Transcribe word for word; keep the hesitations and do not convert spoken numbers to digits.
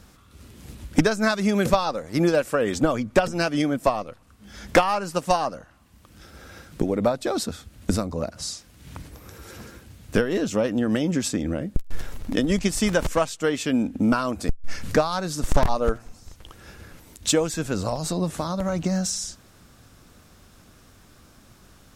He doesn't have a human father. He knew that phrase. No, he doesn't have a human father. God is the father. But what about Joseph? His uncle asks. There he is, right, in your manger scene, right? And you can see the frustration mounting. God is the father. Joseph is also the father, I guess.